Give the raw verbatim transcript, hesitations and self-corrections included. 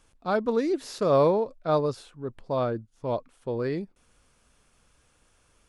"I believe so," Alice replied thoughtfully.